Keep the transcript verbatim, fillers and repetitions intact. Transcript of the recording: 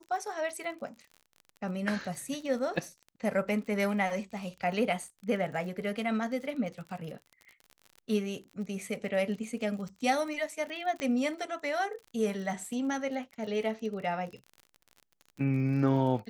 pasos a ver si la encuentro. Camino un pasillo, dos, de repente veo una de estas escaleras, de verdad, yo creo que eran más de tres metros para arriba. Y di- dice, pero él dice que angustiado miró hacia arriba, temiendo lo peor, y en la cima de la escalera figuraba yo. No